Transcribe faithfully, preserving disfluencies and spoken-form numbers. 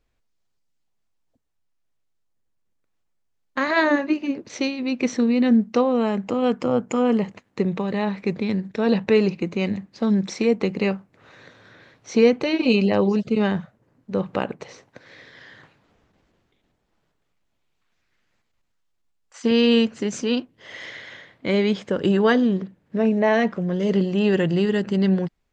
Ah, vi que, sí, vi que subieron toda, toda, toda, todas las temporadas que tienen, todas las pelis que tienen. Son siete, creo. Siete y la última, dos partes. Sí, sí, sí, he visto. Igual no hay nada como leer el libro. El libro tiene mucho.